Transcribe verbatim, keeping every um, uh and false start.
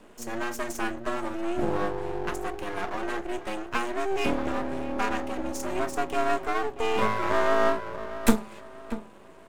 Celos en Santo Domingo, hasta que la ola griten ay bendito, para que mi sello se quede contigo.